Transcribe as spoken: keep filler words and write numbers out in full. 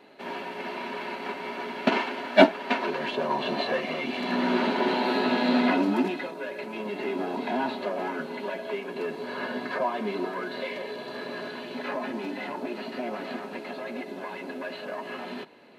ourselves and say, hey. And when you come to that communion table, ask the Lord, like David did, try me, Lord. Try me, help me to see myself, because I get blind to myself.